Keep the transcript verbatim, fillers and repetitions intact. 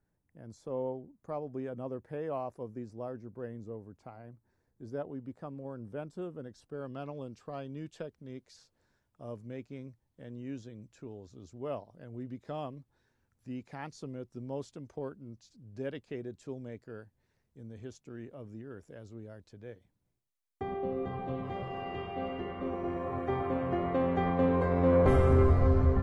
And so probably another payoff of these larger brains over time is that we become more inventive and experimental and try new techniques of making and using tools as well. And we become the consummate, the most important dedicated tool maker in the history of the earth as we are today.